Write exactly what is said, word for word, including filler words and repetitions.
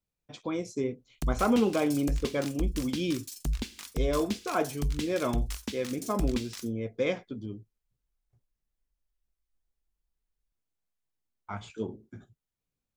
de conhecer. Mas sabe um lugar em Minas que eu quero muito ir? É o estádio Mineirão, que é bem famoso, assim, é perto do... Acho.